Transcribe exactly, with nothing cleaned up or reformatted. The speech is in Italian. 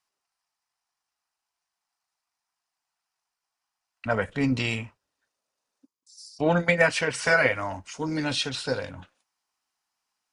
Vabbè, quindi fulmine a ciel sereno, fulmine a ciel sereno.